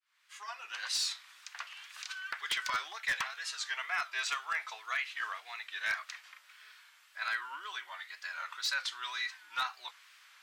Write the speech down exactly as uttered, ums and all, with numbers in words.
front of this, which if I look at how this is going to mount, there's a wrinkle right here I want to get out. And I really want to get that out because that's really not look